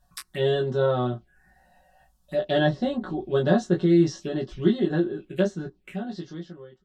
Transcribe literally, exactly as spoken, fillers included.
And uh, and I think when that's the case, then it's really that, that's the kind of situation where it